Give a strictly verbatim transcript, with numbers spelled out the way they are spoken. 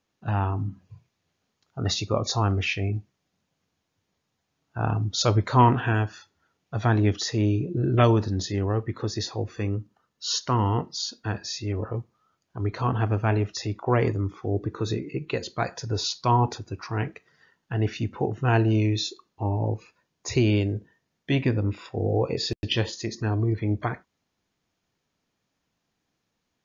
um, unless you've got a time machine. Um, so we can't have a value of t lower than zero because this whole thing starts at zero, and we can't have a value of t greater than four because it, it gets back to the start of the track, and if you put values of t in bigger than four, it suggests it's now moving back